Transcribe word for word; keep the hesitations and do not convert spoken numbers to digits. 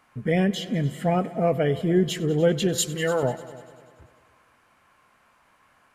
bench in front of a huge religious mural.